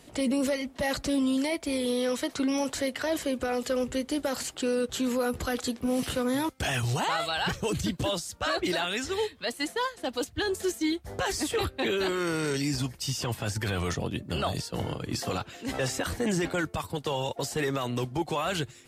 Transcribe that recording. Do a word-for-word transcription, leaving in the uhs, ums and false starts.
Tes nouvelles paires tenues nettes et en fait tout le monde fait grève et pas interrompu parce que tu vois pratiquement plus rien. Ben ouais, bah voilà. On n'y pense pas, mais il a raison. Bah c'est ça, ça pose plein de soucis. Pas sûr que les opticiens fassent grève aujourd'hui. Non, non. Ils sont, ils sont là. Il y a certaines écoles par contre en, en Seine-et-Marne, donc bon courage.